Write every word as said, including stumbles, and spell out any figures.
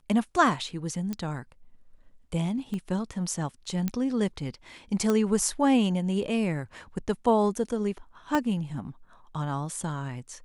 In a flash he was in the dark. Then he felt himself gently lifted until he was swaying in the air with the folds of the leaf hugging him on all sides.